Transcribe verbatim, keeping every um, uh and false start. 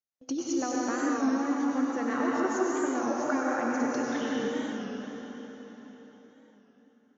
Dies laut Banner aufgrund seiner Auffassung von der Aufgabe eines Interpreten.